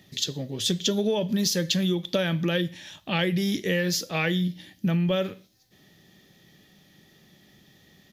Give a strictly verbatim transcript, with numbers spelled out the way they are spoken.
शिक्षकों को शिक्षकों को अपनी शैक्षणिक योग्यता employ I D S I number